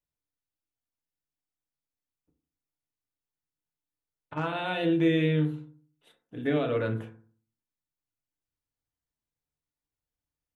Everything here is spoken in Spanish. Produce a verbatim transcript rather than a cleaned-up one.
Ah, el de... El de Valorant.